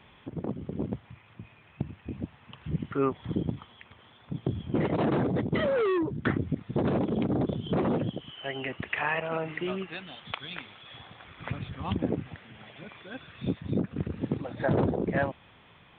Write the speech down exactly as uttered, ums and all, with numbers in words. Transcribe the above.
Poop. I can get the kite on these. That's, that's... Must have some camel.